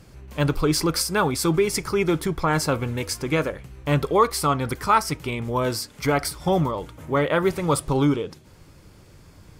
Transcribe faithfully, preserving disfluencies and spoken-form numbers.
and the place looks snowy, so basically the two plans have been mixed together. And Orkson in the classic game was Drek's homeworld, where everything was polluted.